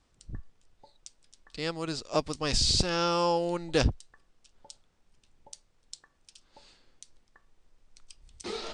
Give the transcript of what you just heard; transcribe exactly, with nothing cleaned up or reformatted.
Damn, what is up with my sound?